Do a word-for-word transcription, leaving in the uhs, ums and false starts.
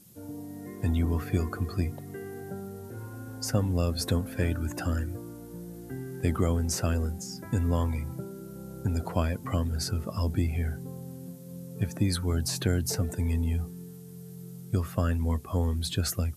and you will feel complete. Some loves don't fade with time. They grow in silence, in longing, in the quiet promise of "I'll be here." If these words stirred something in you, you'll find more poems just like